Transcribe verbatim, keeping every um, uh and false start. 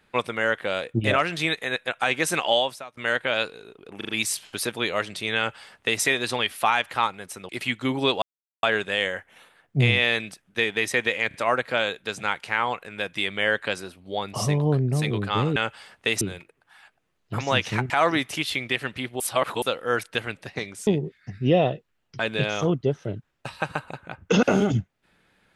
North America. In Yeah. Argentina, and I guess in all of South America, at least specifically Argentina, they say that there's only five continents in the. If you Google it while you're there, Mm. and they they say that Antarctica does not count, and that the Americas is one single Oh, single no way. continent. They I'm That's like, how insane. how are we teaching different people circle the Earth different things? Oh, yeah, I it's know. so different.